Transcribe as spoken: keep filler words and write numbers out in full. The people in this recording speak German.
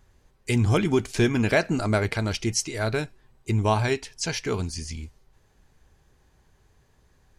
In Hollywood-Filmen retten Amerikaner stets die Erde, in Wahrheit zerstören sie sie.